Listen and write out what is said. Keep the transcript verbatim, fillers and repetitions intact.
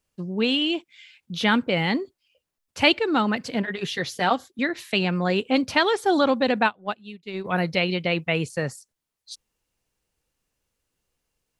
we jump in, take a moment to introduce yourself, your family, and tell us a little bit about what you do on a day-to-day basis